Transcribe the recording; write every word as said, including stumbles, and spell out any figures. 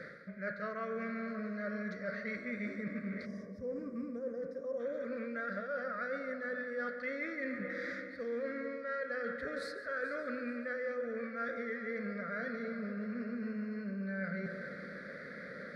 لترون الجحيم ثم لترونها عين اليقين ثم لتسألن يومئذ عن النعيم.